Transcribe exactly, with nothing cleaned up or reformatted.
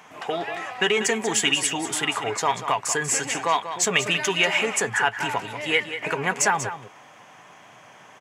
好，苗栗政府水利處水利科長郭勝思就講，村民可以注意喺整合地方意見，係咁樣責務。